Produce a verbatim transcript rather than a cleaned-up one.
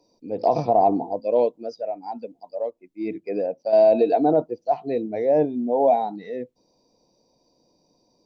متأخر على المحاضرات، مثلا عندي محاضرات كتير كده، فللأمانة بتفتح لي المجال إن هو يعني إيه